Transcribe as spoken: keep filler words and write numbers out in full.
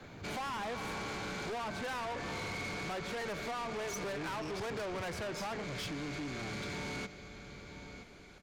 Five, watch out. My train of thought went, went out the window when I started talking. She will be